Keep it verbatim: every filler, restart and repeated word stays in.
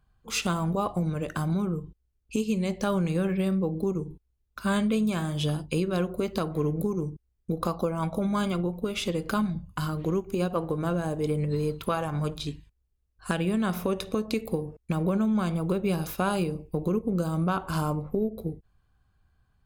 kushangwa omuri Amuru haihi n'etawuni y'orurembo guru kandi enyanja ei barikweta Guruguru gukakora nk'omwanya gw'okwesherekamu aha gurupu y'abagoma babiri nibeetwa Ramogi. Hariyo na Fort Portico nagwo n'omwanya gw'ebyafaayo ogurikugamba aha buhuuku